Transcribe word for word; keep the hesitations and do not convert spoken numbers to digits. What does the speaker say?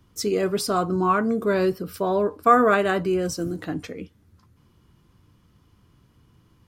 He oversaw the modern growth of far-right ideas in the country.